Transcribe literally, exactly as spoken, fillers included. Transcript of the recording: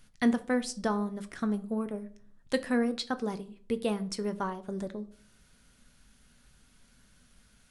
and the first dawn of coming order, the courage of Letty began to revive a little.